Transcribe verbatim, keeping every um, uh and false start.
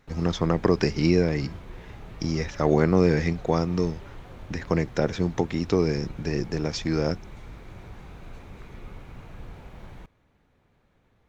es una zona protegida y, y está bueno de vez en cuando desconectarse un poquito de, de, de la ciudad.